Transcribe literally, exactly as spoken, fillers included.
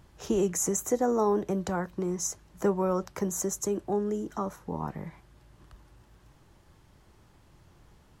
He existed alone in darkness, the world consisting only of water.